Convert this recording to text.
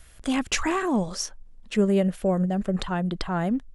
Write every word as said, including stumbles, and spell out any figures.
They have trowels, Julia informed them from time to time.